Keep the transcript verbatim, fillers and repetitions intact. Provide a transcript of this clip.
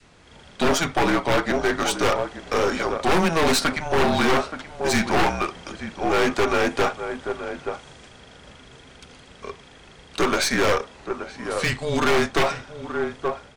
tosi paljon kaikennäköistä äh, ihan toiminnallistakin mallia, ja sit on näitä näitä tällaisia figuureita,